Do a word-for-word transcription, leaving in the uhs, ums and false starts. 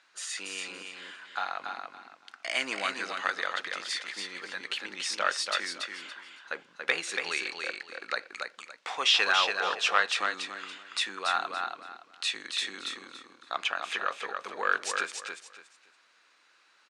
seeing um, anyone who's a part of the L G B T community within the community starts to like basically like like like push it out or try to to um to to I'm trying to figure out the, the words to